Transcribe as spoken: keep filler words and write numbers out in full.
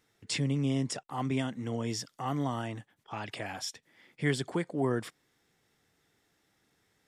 Tuning in to Ambient Noise Online podcast. Here's a quick word.